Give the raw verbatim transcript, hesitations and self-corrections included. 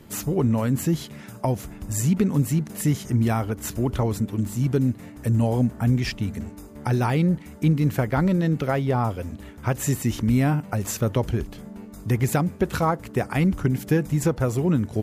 zweiundneunzig auf siebenundsiebzig im Jahre zweitausendsieben enorm angestiegen. Allein in den vergangenen drei Jahren hat sie sich mehr als verdoppelt. Der Gesamtbetrag der Einkünfte dieser Personengruppe